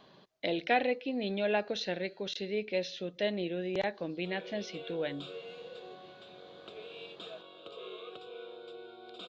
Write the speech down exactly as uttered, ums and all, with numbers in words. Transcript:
Elkarrekin inolako zerikusirik ez zuten irudiak konbinatzen zituen.